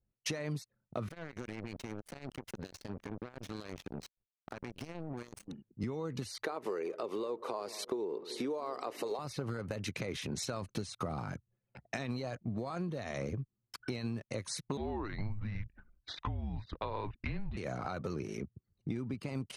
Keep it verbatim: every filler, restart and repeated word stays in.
James, a very good evening to you. Thank you for this, and congratulations. I begin with your discovery of low-cost schools. You are a philosopher of education, self-described. And yet one day, in exploring the schools of India, I believe, you became